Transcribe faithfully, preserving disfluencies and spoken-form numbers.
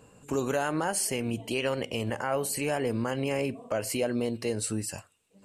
Programas se emitieron en Austria, Alemania y parcialmente en Suiza.